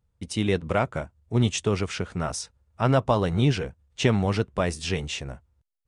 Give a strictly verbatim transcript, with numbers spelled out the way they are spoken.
пяти лет брака, уничтоживших нас, она пала ниже, чем может пасть женщина.